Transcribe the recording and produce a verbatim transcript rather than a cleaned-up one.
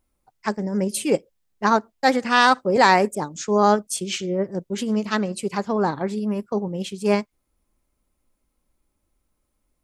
他可能没去。然后，但是他回来讲说，其实呃不是因为他没去，他偷懒，而是因为客户没时间。